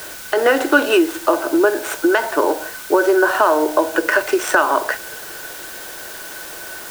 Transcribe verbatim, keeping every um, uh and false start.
A notable use of Muntz metal was in the hull of the Cutty Sark.